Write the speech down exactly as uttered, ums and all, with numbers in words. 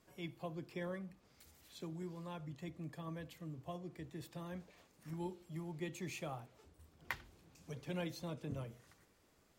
a public hearing, so we will not be taking comments from the public at this time. You will, you will get your shot, but tonight's not the night.